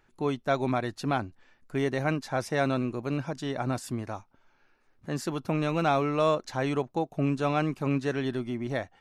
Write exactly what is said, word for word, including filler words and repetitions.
고 있다고 말했지만 그에 대한 자세한 언급은 하지 않았습니다. 펜스 부통령은 아울러 자유롭고 공정한 경제를 이루기 위해